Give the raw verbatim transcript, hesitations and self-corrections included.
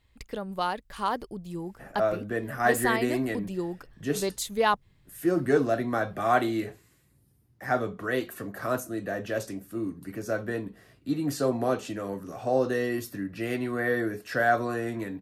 ਕ੍ਰਮਵਾਰ ਖਾਦ ਉਦਯੋਗ ਅਤੇ ਰਸਾਇਣਕ ਉਦਯੋਗ ਵਿੱਚ ਵਿਆਪਕ feel good letting my body have a break from constantly digesting food because I've been eating so much, you know, over the holidays through January with traveling and